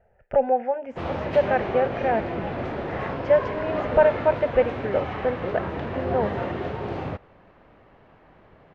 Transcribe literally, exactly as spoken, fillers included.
promovăm discursuri de cartier creativ, ceea ce mie mi se pare foarte periculos, pentru că, din nou,